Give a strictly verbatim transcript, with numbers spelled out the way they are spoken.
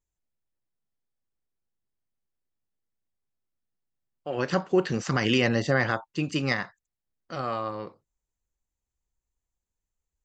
โอ้ถ้าพูดถึงสมัยเรียนเลยใช่ไหมครับจริงๆอ่ะเอ่อ